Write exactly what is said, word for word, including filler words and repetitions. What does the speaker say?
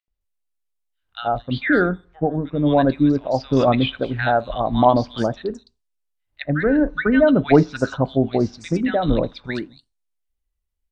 Uh, from here, what we're going to want to do is also uh, make sure that we have uh, mono selected. And bring, bring down the voice of a couple voices, maybe down to like three.